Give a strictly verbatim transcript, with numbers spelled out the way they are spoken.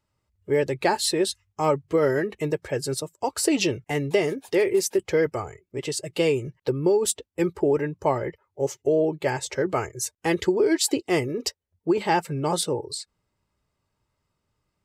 where the gases are burned in the presence of oxygen. And then there is the turbine, which is again the most important part of all gas turbines. And towards the end, we have nozzles.